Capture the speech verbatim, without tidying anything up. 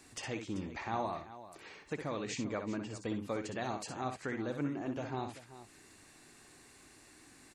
taking power. The coalition government has been voted out after eleven and a half